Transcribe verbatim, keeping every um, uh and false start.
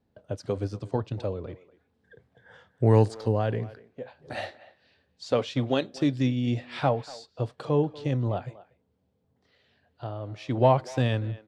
Let's go visit the fortune teller lady. Worlds colliding. Yeah. So she went to the house of Ko Kim Lai. Um, she walks in,